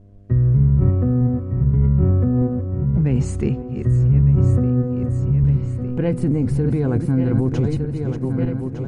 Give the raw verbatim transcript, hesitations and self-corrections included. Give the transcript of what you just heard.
Vesti. Predsjednik Srbije Aleksandar Vučić